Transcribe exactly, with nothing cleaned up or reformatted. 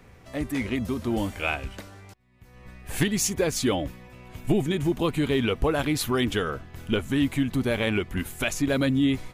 intégré d'auto-ancrage. Félicitations! Vous venez de vous procurer le Polaris Ranger, le véhicule tout-terrain le plus facile à manier